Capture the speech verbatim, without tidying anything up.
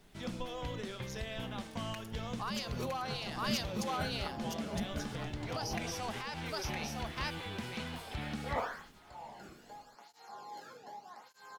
I am who I am. I am who I am. You must be so happy. You must be so happy with me.